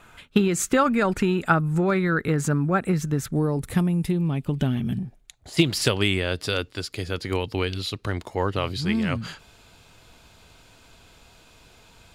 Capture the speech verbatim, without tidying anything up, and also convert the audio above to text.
He is still guilty of voyeurism. What is this world coming to, Michael Diamond? Seems silly. Uh, to, uh, this case had to go all the way to the Supreme Court, obviously, mm. you know.